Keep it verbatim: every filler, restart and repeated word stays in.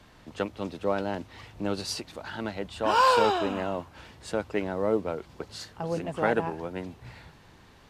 Jumped onto dry land, and there was a six-foot hammerhead shark circling our circling our rowboat, which I was incredible. I mean,